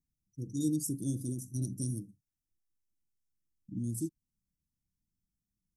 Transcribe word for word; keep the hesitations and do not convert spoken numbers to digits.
فتلاقي نفسك اه خلاص حرقتها. ما فيش.